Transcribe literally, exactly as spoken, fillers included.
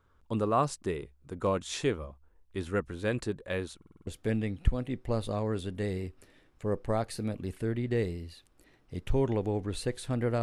On the last day, the god Shiva is represented as spending twenty plus hours a day for approximately thirty days, a total of over six hundred